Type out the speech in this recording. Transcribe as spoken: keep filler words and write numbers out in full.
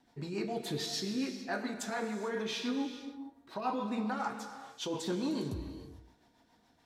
Be able to see it every time you wear the shoe? Probably not. So to me,